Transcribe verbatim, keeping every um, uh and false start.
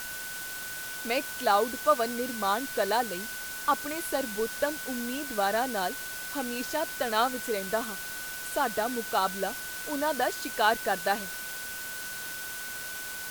ਮੈਂ ਕਲਾਉਡ ਭਵਨ ਨਿਰਮਾਣ ਕਲਾ ਲਈ ਆਪਣੇ ਸਰਬੋਤਮ ਉਮੀਦਵਾਰਾਂ ਨਾਲ ਹਮੇਸ਼ਾ ਤਣਾਅ ਵਿੱਚ ਰਹਿੰਦਾ ਹਾਂ। ਸਾਡਾ ਮੁਕਾਬਲਾ ਉਨ੍ਹਾਂ ਦਾ ਸ਼ਿਕਾਰ ਕਰਦਾ ਹੈ।